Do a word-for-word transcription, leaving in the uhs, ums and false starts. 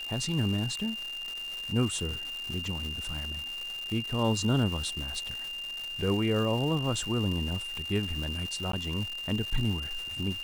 Has he no master? No, sir, rejoined the fireman. He calls none of us master, though we are all of us willing enough to give him a night's lodging and a pennyworth of meat.